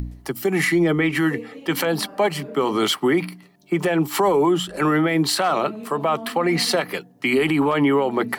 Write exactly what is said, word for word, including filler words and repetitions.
to finishing a major defense budget bill this week. He then froze and remained silent for about twenty seconds. The eighty-one-year-old McConnell